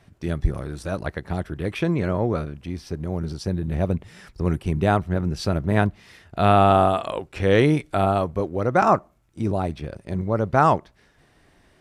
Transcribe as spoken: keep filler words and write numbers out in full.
The M P, is that like a contradiction? You know, uh, Jesus said, no one has ascended into heaven, the one who came down from heaven, the Son of Man. Uh, okay, uh, but what about Elijah? And what about